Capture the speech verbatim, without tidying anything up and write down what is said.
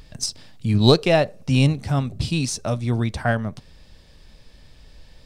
You look at the income piece of your retirement.